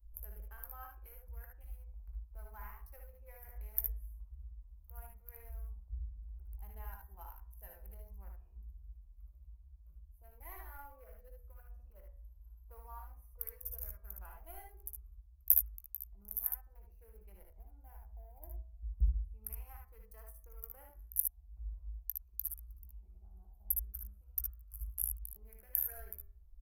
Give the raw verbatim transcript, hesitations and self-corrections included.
So the unlock is working. The latch over here is going through, and now it's locked. So it is working. So now we are just going to get the long screws that are provided, and we have to make sure we get it in that hole. You may have to adjust a little bit. And you're going to really